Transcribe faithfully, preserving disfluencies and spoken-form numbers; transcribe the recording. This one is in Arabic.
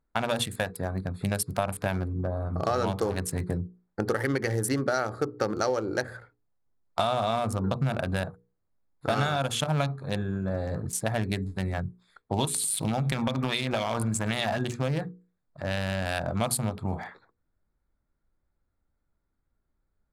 انا بقى شيفات يعني، كان في ناس بتعرف تعمل آه، اه ده مكرونات انتوا وحاجات زي كده. انتوا رايحين مجهزين بقى خطة من الأول للآخر. اه اه ظبطنا الاداء. فانا اه ارشح لك ال- الساحل جدا يعني. وبص، وممكن برضو ايه لو عاوز ميزانية اقل شوية، آه مرسى مطروح.